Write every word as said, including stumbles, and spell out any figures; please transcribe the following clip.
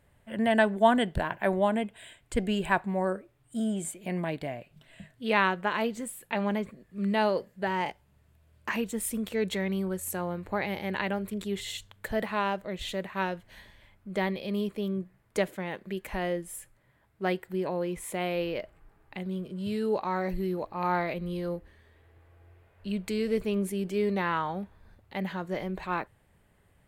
And then I wanted that. I wanted to be have more ease in my day. Yeah, but I just, I want to note that I just think your journey was so important, and I don't think you sh- could have or should have done anything different because, like we always say, I mean, you are who you are, and you you do the things you do now and have the impact